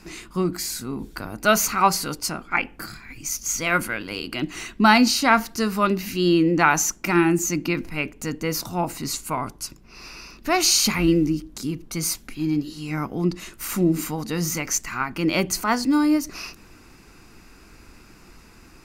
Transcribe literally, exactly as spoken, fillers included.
Rückzug. Das Haus wird zur Reichkreis sehr verlegen. Man schaffte von Wien das ganze Gepäck des Hofes fort. Wahrscheinlich gibt es binnen hier und fünf oder sechs Tagen etwas Neues.